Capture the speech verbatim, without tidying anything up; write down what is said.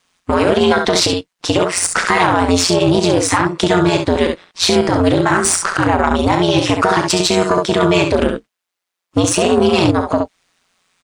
最寄りの都市、キロフスクからは西へ にじゅうさんキロメートル、州都ムルマンスクからは南へ ひゃくはちじゅうごキロメートル。にせんにねんの国